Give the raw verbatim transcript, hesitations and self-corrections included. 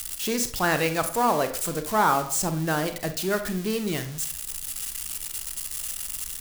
She's planning a frolic for the crowd some night at your convenience.